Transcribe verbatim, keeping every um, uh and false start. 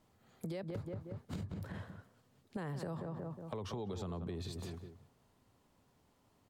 Jep, jep, jep, jep. Näinhän se on. Haluatko Hugo sanoa biisistä?